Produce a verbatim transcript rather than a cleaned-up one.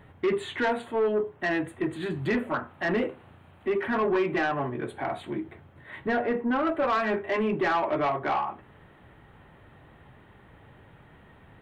it's stressful and it's, it's just different. And it, it kind of weighed down on me this past week. Now, it's not that I have any doubt about God.